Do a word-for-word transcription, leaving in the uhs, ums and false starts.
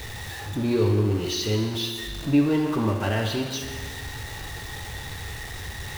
bioluminescents viuen com a paràsits